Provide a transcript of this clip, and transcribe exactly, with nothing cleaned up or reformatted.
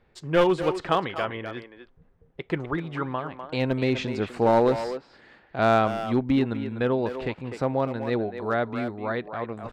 knows, knows what's coming. coming. I mean, it, it can read your mind. Animations are flawless. Um, you'll be in the middle of kicking someone, and they will grab you right out of the